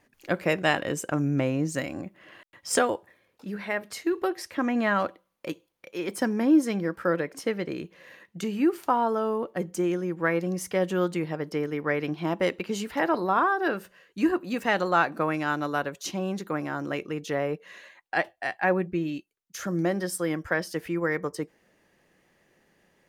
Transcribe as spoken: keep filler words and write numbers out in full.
Okay, that is amazing. So you have two books coming out. I It's amazing your productivity. Do you follow a daily writing schedule? Do you have a daily writing habit? Because you've had a lot of you have you've had a lot going on, a lot of change going on lately, Jay. I I I would be tremendously impressed if you were able to